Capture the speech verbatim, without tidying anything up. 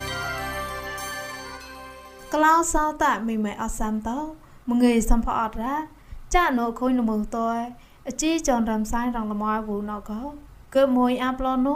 กล่าวสาวแต่ไม่ไม่อาสามเต้ามึงเงยสัมผัสระจ้าโนคุยหนุ่มตัวจีจอนรำซ้ายรองละมอยวูนอก็เกิดมวยอัปลอนุ